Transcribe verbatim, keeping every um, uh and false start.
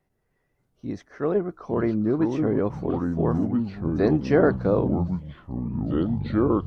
He is currently recording new material for Then Jericho. Then Jericho.